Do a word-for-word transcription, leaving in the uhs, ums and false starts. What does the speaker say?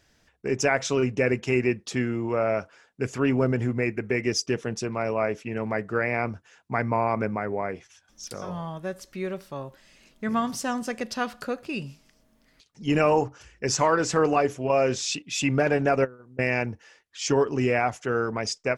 It's actually dedicated to uh, the three women who made the biggest difference in my life. You know, my gram, my mom, and my wife. So. Oh, that's beautiful. Your mom sounds like a tough cookie. You know, as hard as her life was, she, she met another man shortly after my step